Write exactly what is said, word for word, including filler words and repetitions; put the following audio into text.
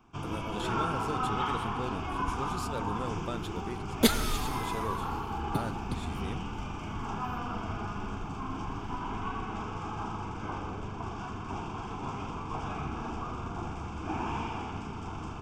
הרשימה הזאת שהראיתי לכם קודם של שלוש עשרה אלבומי האולפן של הביטלס שישים ושלוש עד שבעים